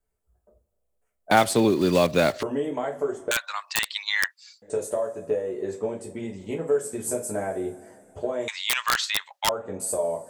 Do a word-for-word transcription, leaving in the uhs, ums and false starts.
Absolutely love that. For me, my first bet that I'm taking here to start the day is going to be the University of Cincinnati playing the University of Arkansas.